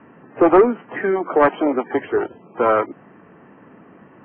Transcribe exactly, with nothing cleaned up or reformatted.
So those two collections of pictures, the